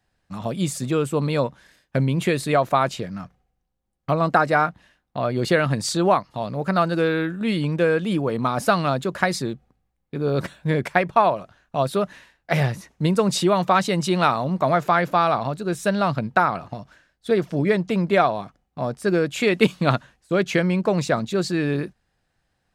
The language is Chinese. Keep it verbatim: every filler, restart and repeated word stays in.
然后意思就是说没有很明确是要发钱了，然后让大家、呃、有些人很失望、哦、我看到那个绿营的立委马上啊就开始这个开炮了、哦、说哎呀民众期望发现金啦，我们赶快发一发啦、哦、这个声浪很大了、哦、所以府院定调啊、哦、这个确定啊所谓全民共享就是